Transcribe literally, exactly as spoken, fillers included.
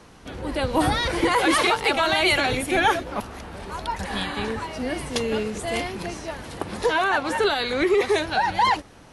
Ou t'es gros. Acho que é baleiro ali, será? Jesus. Ah, você lá, Lu.